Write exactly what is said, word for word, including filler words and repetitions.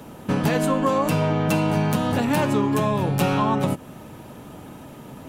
Heads will roll, the heads will roll on the